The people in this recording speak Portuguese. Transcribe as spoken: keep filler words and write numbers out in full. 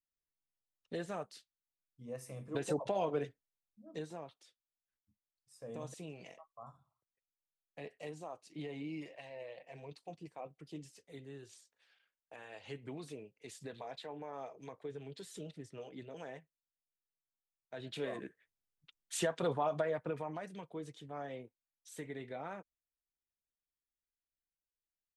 Exato. E é sempre o Vai ser o pobre. pobre. Exato. Isso aí Então, não tem assim, como é, escapar. é- é exato. E aí é, é muito complicado porque eles, eles é, reduzem esse debate a uma, uma coisa muito simples, não, e não é. A gente vai, se aprovar, vai aprovar mais uma coisa que vai segregar